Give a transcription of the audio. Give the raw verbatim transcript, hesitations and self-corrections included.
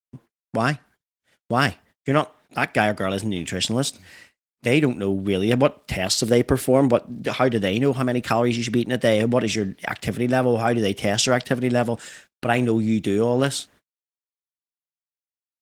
Why? Why? You're not that guy or girl isn't a nutritionalist. They don't know really what tests have they performed. What? How do they know how many calories you should be eating a day? What is your activity level? How do they test your activity level? But I know you do all this.